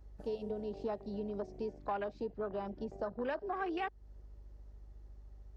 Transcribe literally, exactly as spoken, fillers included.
के इंडोनेशिया की university scholarship programme की सहूलत मुहैया